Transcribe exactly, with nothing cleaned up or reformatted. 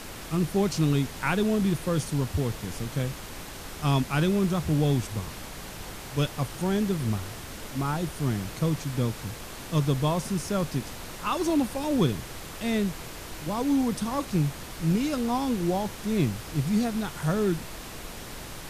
unfortunately, I didn't want to be the first to report this, okay? Um, I didn't want to drop a Woj bomb. But a friend of mine, my friend, Coach Udoka of the Boston Celtics, I was on the phone with him. And while we were talking, Nia Long walked in. If you have not heard